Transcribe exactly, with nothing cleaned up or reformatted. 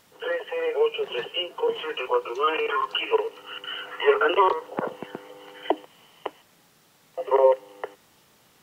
trece ocho tres cinco siete cuatro nueve kilo. Y el ganador